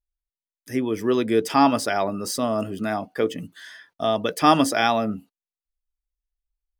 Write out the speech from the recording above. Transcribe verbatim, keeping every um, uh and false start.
he was really good. Thomas Allen, the son, who's now coaching. Uh, but Thomas Allen